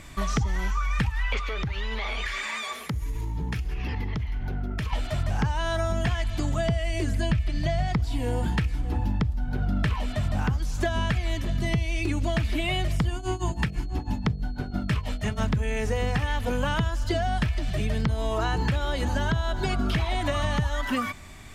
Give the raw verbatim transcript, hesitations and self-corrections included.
I say it's a remix. I don't like the way he's looking at you. I'm starting to think you want him too. Am I crazy? Have I lost you? Even though I know you love me, can't help it.